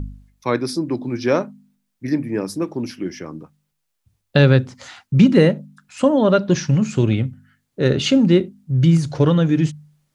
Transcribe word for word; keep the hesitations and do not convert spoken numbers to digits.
faydasının dokunacağı bilim dünyasında konuşuluyor şu anda. Evet. Bir de son olarak da şunu sorayım. Ee, şimdi biz koronavirüs